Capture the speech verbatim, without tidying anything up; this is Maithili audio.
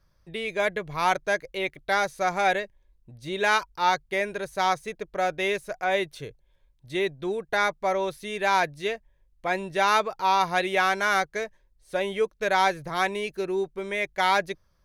चण्डीगढ़ भारतक एकटा शहर, जिला आ केन्द्रशासित प्रदेश अछि जे दूटा पड़ोसी राज्य पंजाब आ हरियाणाक संयुक्त राजधानीक रूपमे काज।